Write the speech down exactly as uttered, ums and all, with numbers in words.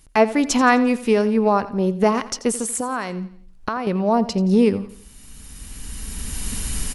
Every time you feel you want me, that is a sign I am wanting you.